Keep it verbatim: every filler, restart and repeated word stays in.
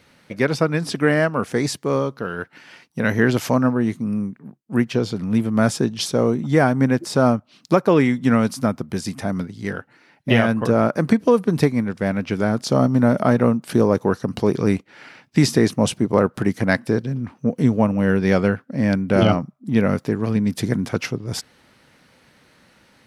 Get us on Instagram or Facebook, or, you know, here's a phone number. You can reach us and leave a message. So, yeah, I mean, it's uh, luckily, you know, it's not the busy time of the year. Yeah, and uh, and people have been taking advantage of that. So, I mean, I, I don't feel like we're completely, these days, most people are pretty connected in, in one way or the other. And, uh, yeah. you know, if they really need to get in touch with us.